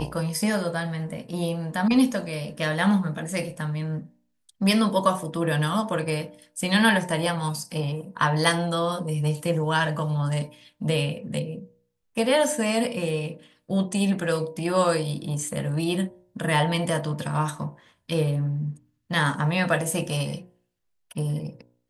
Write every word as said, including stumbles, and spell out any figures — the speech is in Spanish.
Coincido totalmente. Y también esto que, que hablamos me parece que es también viendo un poco a futuro, ¿no? Porque si no, no lo estaríamos eh, hablando desde este lugar como de, de, de querer ser eh, útil, productivo y, y servir realmente a tu trabajo. Eh, nada, a mí me parece que,